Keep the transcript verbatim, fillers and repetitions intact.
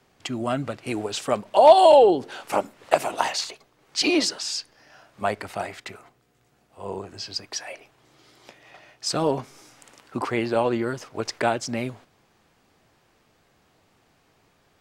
to one, but he was from old, from everlasting. Jesus. Micah five two. Oh, this is exciting. So, who created all the earth? What's God's name?